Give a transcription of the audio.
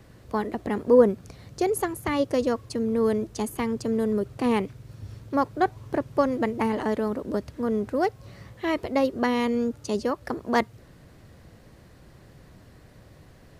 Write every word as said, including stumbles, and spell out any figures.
ปอนดับรำบุญจนสังไซก็ยกจำนวนจะสั่งจำนวนหมดการหมกดดประปนบรรดาลอยโรงระเบิดงนรุ่ยให้ประเดี๋ยวบานจะยกกำบัด